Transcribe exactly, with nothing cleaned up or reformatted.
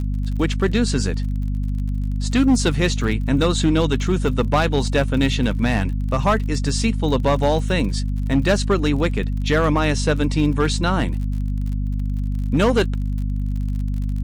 which produces it. Students of history and those who know the truth of the Bible's definition of man, the heart is deceitful above all things, and desperately wicked, Jeremiah seventeen verse nine. Know that